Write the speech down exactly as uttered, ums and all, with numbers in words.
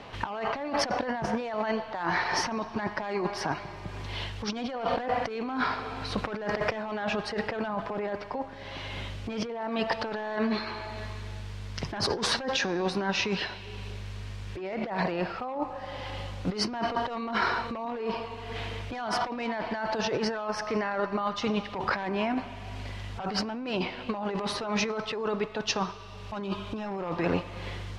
Ale kajúca pre nás nie je len tá samotná kajúca. Už nedeľa predtým sú podľa takého nášho cirkevného poriadku nedeľami, ktoré nás usvedčujú z našich bied a hriechov, by sme potom mohli nielen spomínať na to, že izraelský národ mal činiť pokánie, aby sme my mohli vo svojom živote urobiť to, čo oni neurobili.